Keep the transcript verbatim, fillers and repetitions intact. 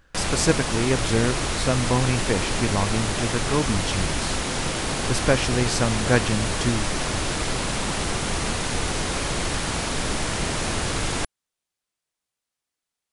Specifically observed some bony fish belonging to the Gobi genus, especially some gudgeon tube.